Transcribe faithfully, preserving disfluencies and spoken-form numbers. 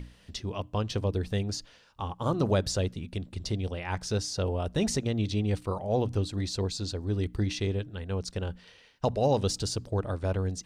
to a bunch of other things uh, on the website that you can continually access. So uh, thanks again, Eugenia, for all of those resources. I really appreciate it. And I know it's going to help all of us to support our veterans